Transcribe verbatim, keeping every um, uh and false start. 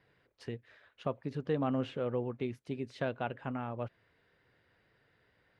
সবকিছুতেই মানুষ রোবোটিক্স, চিকিৎসা, কারখানা বা